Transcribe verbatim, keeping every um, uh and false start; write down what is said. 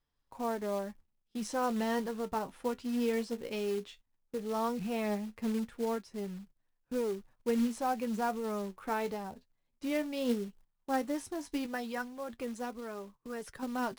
corridor, he saw a man of about forty years of age, with long hair, coming towards him, who, when he saw Genzaburô, cried out, "Dear me! Why, this must be my young lord Genzaburô, who has come out